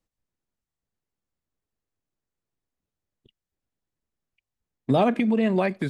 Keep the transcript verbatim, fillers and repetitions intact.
A lot of people didn't like this